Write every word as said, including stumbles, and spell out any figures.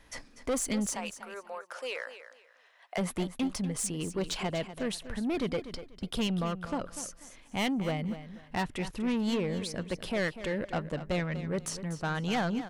This insight grew more clear as the intimacy which had at first permitted it became more close, and when, after three years of the character of the Baron Ritzner von Jung,